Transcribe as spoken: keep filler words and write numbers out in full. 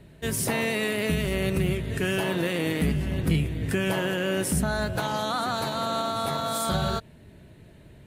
से निकले एक सदा